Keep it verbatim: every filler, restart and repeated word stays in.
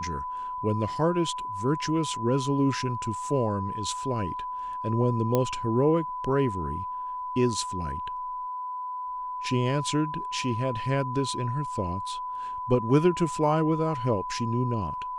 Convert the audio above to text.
when the hardest virtuous resolution to form is flight, and when the most heroic bravery is flight. She answered she had had this in her thoughts, but whither to fly without help she knew not.